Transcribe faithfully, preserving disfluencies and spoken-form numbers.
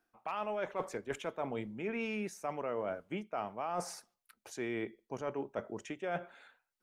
Pánové, chlapci a děvčata, moji milí samurajové, vítám vás při pořadu Tak určitě.